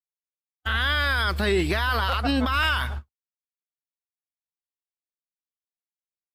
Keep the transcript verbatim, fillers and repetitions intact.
À, thì ra là anh ba.